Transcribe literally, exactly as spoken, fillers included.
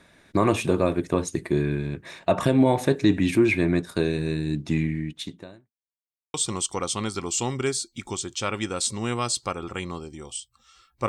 Non, non, je suis d'accord avec toi. C'est que après moi, en fait, les bijoux, je vais mettre euh, du titane. En los corazones de los hombres y cosechar vidas nuevas para el reino de Dios.